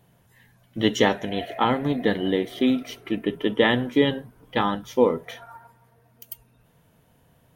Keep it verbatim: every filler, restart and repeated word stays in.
The Japanese army then laid siege to the Tadangian town fort.